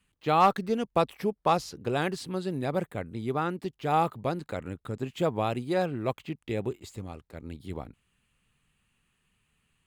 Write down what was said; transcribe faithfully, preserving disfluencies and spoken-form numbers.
چاک دِنہٕ پتہٕ چھُ پَس گلینڈَس منٛز نٮ۪بر کڑنہٕ یِوان تہٕ چاک بنٛد کرنہٕ خٲطرٕ چھےٚ واریٛاہ لۄکچہِ ٹیبہٕ استعمال کرنہٕ یِوان۔